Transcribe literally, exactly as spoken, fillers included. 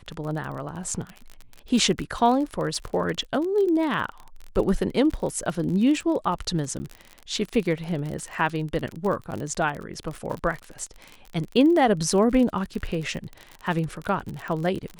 an hour last night. He should be calling for his porridge only now, but with an impulse of unusual optimism, she figured him as having been at work on his diaries before breakfast, and in that absorbing occupation, having forgotten how late it